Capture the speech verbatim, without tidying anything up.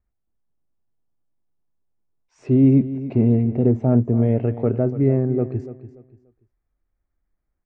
Sí, qué interesante. ¿Me recuerdas bien lo que es?